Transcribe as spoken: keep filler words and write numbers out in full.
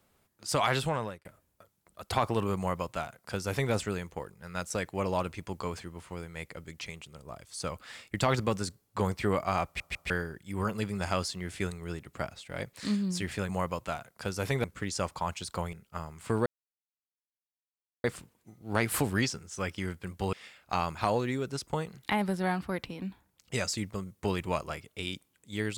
so I just want to like uh, talk a little bit more about that, because I think that's really important, and that's like what a lot of people go through before they make a big change in their life. So you talked about this going through a period you weren't leaving the house and you're feeling really depressed, right? Mm-hmm. So you're feeling more about that, because I think that I'm pretty self-conscious going um, for right, rightful reasons. Like you've been bullied. Um, how old are you at this point? I was around fourteen. Yeah, so you've been bullied what, like eight years